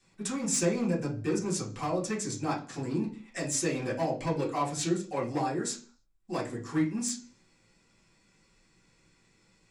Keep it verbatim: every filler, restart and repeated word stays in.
Between saying that the business of politics is not clean and saying that all public officers are liars, like the Cretans.